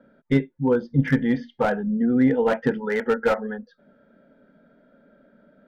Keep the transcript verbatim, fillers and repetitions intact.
It was introduced by the newly elected Labour government.